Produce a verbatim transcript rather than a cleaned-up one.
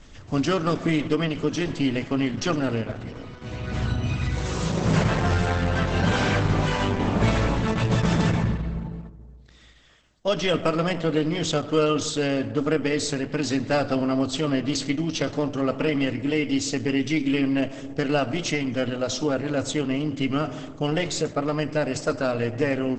Buongiorno, qui Domenico Gentile con il giornale radio. Oggi al Parlamento del New South Wales eh, dovrebbe essere presentata una mozione di sfiducia contro la Premier Gladys Berejiklian per la vicenda della sua relazione intima con l'ex parlamentare statale Daryl